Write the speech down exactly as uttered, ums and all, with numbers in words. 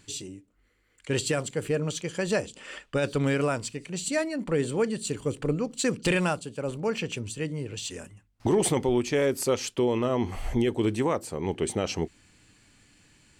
крестьянско-фермерских хозяйств. Поэтому ирландский крестьянин производит сельхозпродукции в тринадцать раз больше, чем средний россиянин. Грустно получается, что нам некуда деваться, ну, то есть нашему